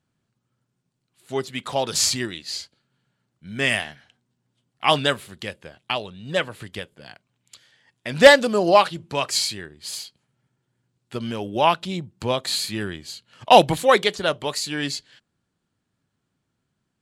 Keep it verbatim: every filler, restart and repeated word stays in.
for it to be called a series. Man, I'll never forget that. I will never forget that. And then the Milwaukee Bucks series. The Milwaukee Bucks series. Oh, before I get to that Bucks series,